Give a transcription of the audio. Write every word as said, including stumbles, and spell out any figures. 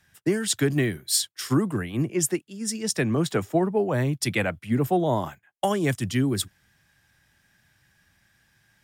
There's good news. TruGreen is the easiest and most affordable way to get a beautiful lawn. All you have to do is